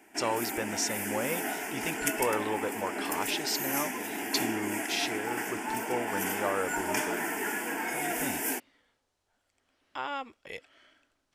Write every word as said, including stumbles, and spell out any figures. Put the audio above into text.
It's always been the same way. Do you think people are a little bit more cautious now to share with people when they are a believer? What do you think? Um,